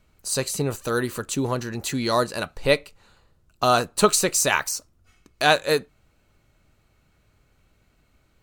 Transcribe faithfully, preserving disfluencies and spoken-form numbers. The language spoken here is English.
sixteen of thirty for two hundred two yards and a pick. Uh, took six sacks. Uh, it,